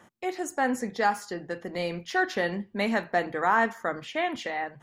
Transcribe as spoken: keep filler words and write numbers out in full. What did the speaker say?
It has been suggested that the name Churchin may have been derived from Shanshan,